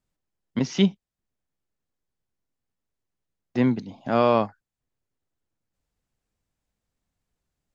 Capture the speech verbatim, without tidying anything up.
ميسي. ديمبلي اه.